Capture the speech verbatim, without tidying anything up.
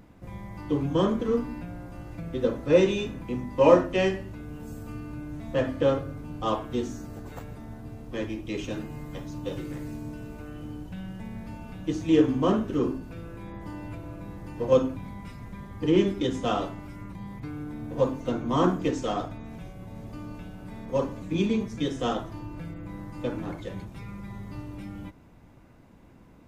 तो mantra is a very important factor of this meditation experiment. इसलिए मंत्र बहुत प्रेम के साथ, बहुत सम्मान के साथ, बहुत फीलिंग्स के साथ करना चाहिए।